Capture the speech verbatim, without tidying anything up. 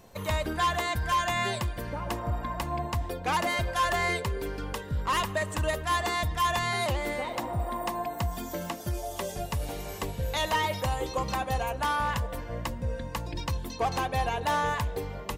Care, care, care, care, apesure care, care. Elai doi kokabera na, kokabera na.